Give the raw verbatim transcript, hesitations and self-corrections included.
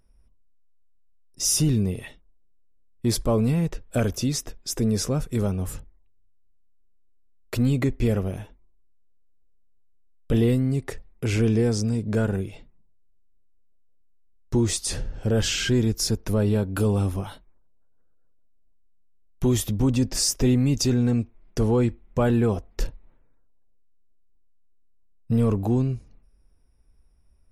Сильные. Исполняет артист Станислав Иванов. Книга первая. Пленник Железной горы. Пусть расширится твоя голова. Пусть будет стремительным твой полет. Нюргун,